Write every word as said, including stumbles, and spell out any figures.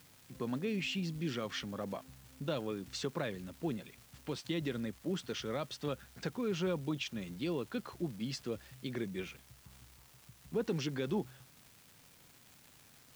и помогающий сбежавшим рабам. Да, вы все правильно поняли. В постъядерной пустоши рабство такое же обычное дело, как убийство и грабежи. В этом же году